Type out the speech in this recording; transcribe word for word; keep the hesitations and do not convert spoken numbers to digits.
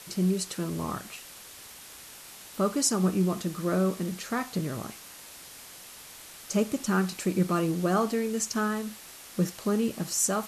continues to enlarge. Focus on what you want to grow and attract in your life. Take the time to treat your body well during this time with plenty of self